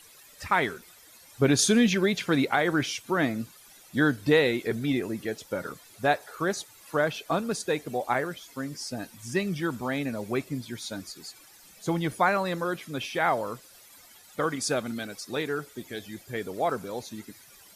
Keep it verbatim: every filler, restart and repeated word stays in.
tired. But as soon as you reach for the Irish Spring, your day immediately gets better. That crisp, fresh, unmistakable Irish Spring scent zings your brain and awakens your senses. So when you finally emerge from the shower, thirty-seven minutes later, because you've paid the water bill, so you can